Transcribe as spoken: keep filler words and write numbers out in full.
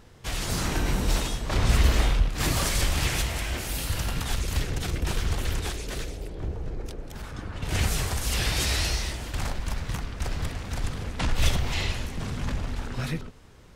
Let it